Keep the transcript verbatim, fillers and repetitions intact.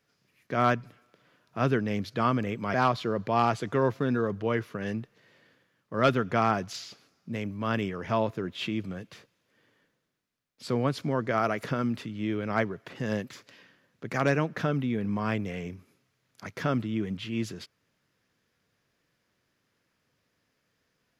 God, other names dominate my spouse or a boss, a girlfriend or a boyfriend, or other gods named money or health or achievement. So once more, God, I come to you and I repent. But God, I don't come to you in my name. I come to you in Jesus.